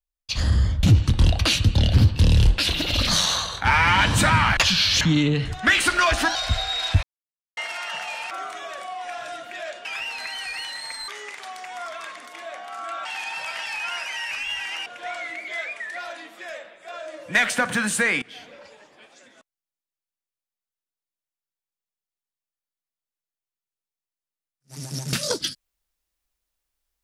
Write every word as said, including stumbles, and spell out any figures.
Ah, time! Yeah. Make some noise for... Next up to the stage.